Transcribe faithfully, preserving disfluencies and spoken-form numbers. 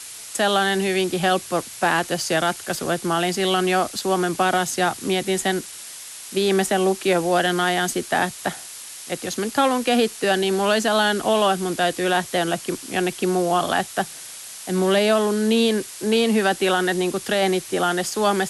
sellainen hyvinkin helppo päätös ja ratkaisu, että mä olin silloin jo Suomen paras ja mietin sen viimeisen lukiovuoden ajan sitä, että, että jos mä nyt haluan kehittyä, niin mulla oli sellainen olo, että mun täytyy lähteä jonnekin, jonnekin muualle, että, että mulla ei ollut niin, niin hyvä tilanne, niin kuin treenitilanne Suomessa